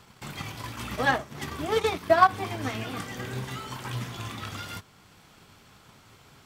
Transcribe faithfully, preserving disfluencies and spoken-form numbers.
Well, you just dropped it in my hand.